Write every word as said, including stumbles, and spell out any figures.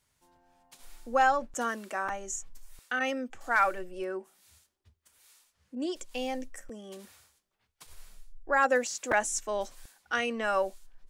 Well done, guys. I'm proud of you. Neat and clean. Rather stressful, I know,